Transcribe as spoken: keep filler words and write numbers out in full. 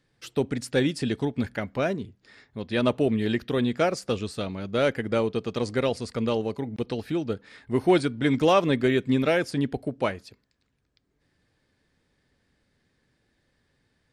что представители крупных компаний, вот я напомню, Electronic Arts та же самая, да, когда вот этот разгорался скандал вокруг Battlefield, выходит, блин, главный, говорит, не нравится, не покупайте.